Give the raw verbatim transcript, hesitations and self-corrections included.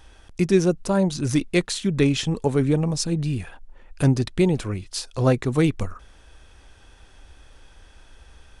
It is at times the exudation of a venomous idea, and it penetrates like a vapor.